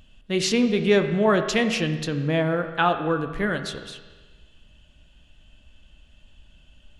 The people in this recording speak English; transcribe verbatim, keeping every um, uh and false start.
They seem to give more attention to mere outward appearances.